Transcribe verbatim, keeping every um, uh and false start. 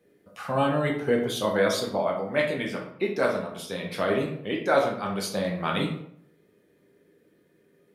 primary purpose of our survival mechanism. It doesn't understand trading. It doesn't understand money.